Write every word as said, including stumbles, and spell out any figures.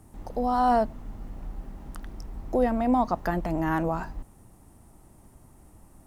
กูว่ากูยังไม่เหมาะกับการแต่งงานวะ